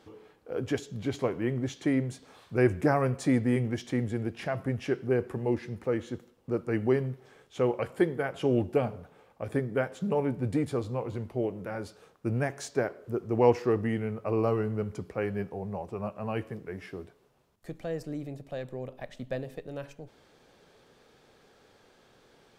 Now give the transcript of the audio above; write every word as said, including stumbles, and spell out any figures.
Uh, just, just like the English teams, they've guaranteed the English teams in the Championship their promotion place if that they win. So I think that's all done. I think that's not, the details are not as important as the next step that the Welsh Rugby Union allowing them to play in it or not, and I, and I think they should. Could players leaving to play abroad actually benefit the national?